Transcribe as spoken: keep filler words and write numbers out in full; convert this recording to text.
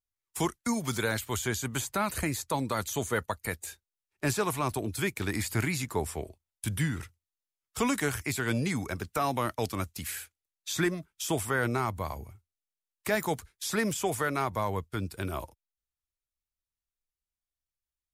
Voor uw bedrijfsprocessen bestaat geen standaard softwarepakket. En zelf laten ontwikkelen is te risicovol, te duur. Gelukkig is er een nieuw en betaalbaar alternatief. Slim software nabouwen. Kijk op slim software nabouwen punt n l.